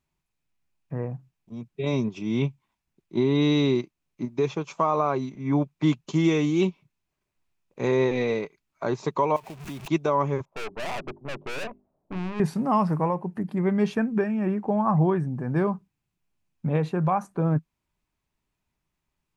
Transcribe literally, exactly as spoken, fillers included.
É. Entendi. E, e deixa eu te falar, e, e o piqui aí, é, aí você coloca o piqui, dá uma refogada, como é que é? Isso, não, você coloca o piqui e vai mexendo bem aí com o arroz, entendeu? Mexe bastante.